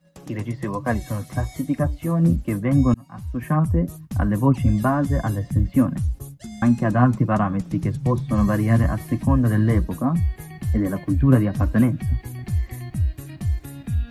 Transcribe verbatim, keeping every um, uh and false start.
I registri vocali sono classificazioni che vengono associate alle voci in base all'estensione, anche ad altri parametri che possono variare a seconda dell'epoca e della cultura di appartenenza.